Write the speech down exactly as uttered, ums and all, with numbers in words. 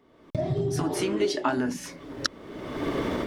So ziemlich alles.